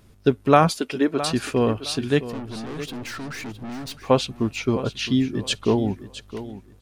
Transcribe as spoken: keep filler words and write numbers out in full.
The blasted liberty for selecting the most intrusive means possible to achieve its goal.